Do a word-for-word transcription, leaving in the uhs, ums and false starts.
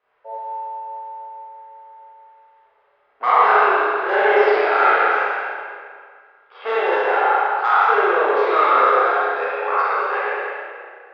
危険ですから、アクセルの内側の路肩付近でお待ちください。